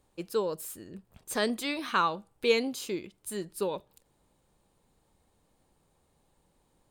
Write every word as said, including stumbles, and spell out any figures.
作词，陈君豪编曲制作。